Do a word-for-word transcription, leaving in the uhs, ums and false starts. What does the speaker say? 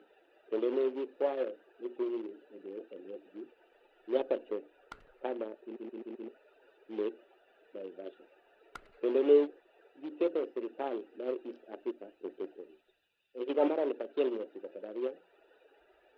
Endelevi kwaya nikuni ndio sanyoji nyaka che kama ile Naivasha. Endelevi viteto serikali na East Africa Protectorate. Higa mara nipatia ni ya Secretariat